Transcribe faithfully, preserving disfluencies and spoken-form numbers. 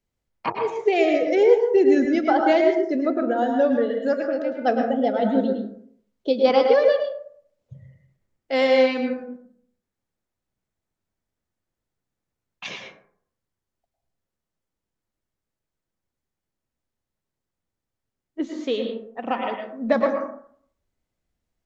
Este, este, Dios mío, hace años que yo no me acordaba el nombre. Solo recuerdo que el protagonista se llama Yuri. Que ya era Yuri. Eh, sí, raro. De por